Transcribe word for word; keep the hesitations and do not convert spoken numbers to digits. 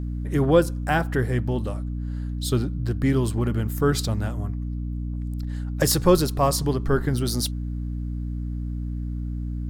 It was after Hey Bulldog, so the Beatles would have been first on that one. I suppose it's possible that Perkins was inspired.